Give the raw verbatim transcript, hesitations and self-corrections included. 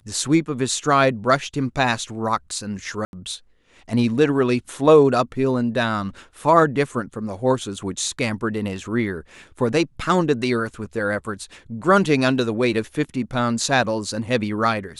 The sweep of his stride brushed him past rocks and shrubs, and he literally flowed uphill and down, far different from the horses which scampered in his rear, for they pounded the earth with their efforts, grunting under the weight of fifty-pound saddles and heavy riders.